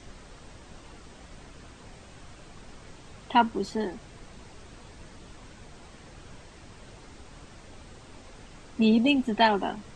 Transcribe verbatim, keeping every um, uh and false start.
他不是。你一定知道的。